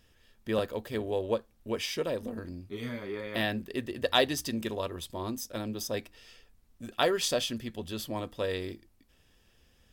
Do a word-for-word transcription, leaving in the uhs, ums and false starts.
be like, okay, well, what, what should I learn? Yeah, yeah, yeah. And it, it, I just didn't get a lot of response. And I'm just like, Irish session people just want to play